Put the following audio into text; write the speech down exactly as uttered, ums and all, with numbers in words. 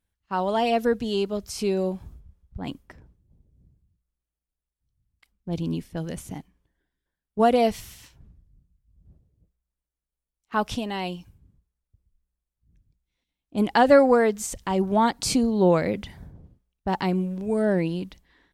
How will I ever be able to blank? Letting you fill this in. What if, how can I, in other words, I want to, Lord, but I'm worried